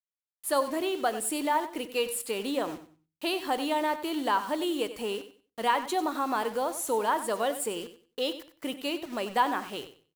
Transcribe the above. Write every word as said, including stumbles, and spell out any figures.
Chaudhari Bansilal cricket stadium हे हरियाणातील लाहली येथे राज्य महामार्ग सोळा जवळचे एक क्रिकेट मैदान आहे.